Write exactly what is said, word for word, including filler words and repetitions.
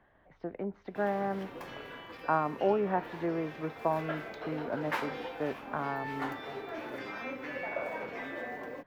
of Instagram. Um, all you have to do is respond to a message that um,